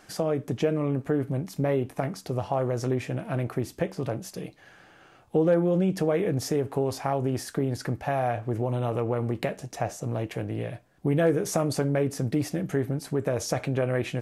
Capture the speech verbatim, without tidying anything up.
Alongside the general improvements made thanks to the high resolution and increased pixel density. Although we'll need to wait and see, of course, how these screens compare with one another when we get to test them later in the year. We know that Samsung made some decent improvements with their second generation of